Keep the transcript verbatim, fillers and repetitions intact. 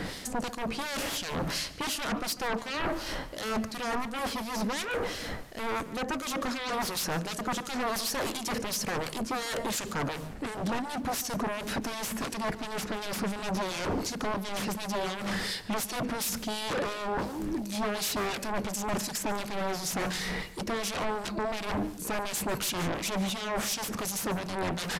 Jestem taką pierwszą, pierwszą apostołką, która nie boi się wyzwań, dlatego, że kochała Jezusa, dlatego, że kochała Jezusa i idzie w tę stronę, idzie i szuka Go. Dla mnie Pusty Grób to jest, tak jak Pani wspomniała, słowo nadzieja, tylko mówimy się z nadzieją, że z tej pustki wzięła się tak naprawdę zmartwychwstanie Pana Jezusa i to, że On umarł za nas na krzyżu, że wziął wszystko ze sobą do nieba,